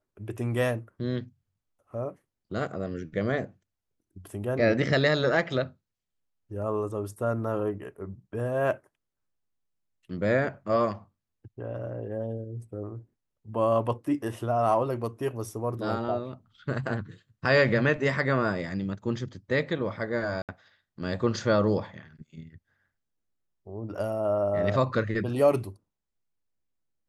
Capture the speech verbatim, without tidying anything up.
بتنجان. مم. ها. لا ده مش جماد. كده البتنجان. دي خليها للأكلة. يلا طب استنى. باء. باء اه. يا يا استنى. ب- بطيخ. لا انا هقول لك بطيخ بس برضه ما لا ينفعش. لا لا. حاجة جماد دي حاجة ما يعني ما تكونش بتتاكل، وحاجة ما يكونش فيها روح يعني. قول يعني آه. فكر كده. بلياردو.